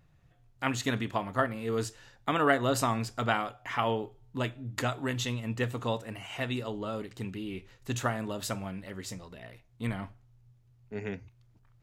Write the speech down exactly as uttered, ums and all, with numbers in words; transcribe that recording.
I'm just going to be Paul McCartney. It was, I'm going to write love songs about how like gut-wrenching and difficult and heavy a load it can be to try and love someone every single day, you know? Mm-hmm.